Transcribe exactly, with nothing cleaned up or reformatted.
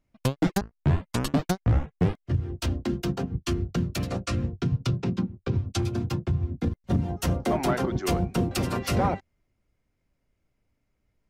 I'm Michael Jordan. Stop.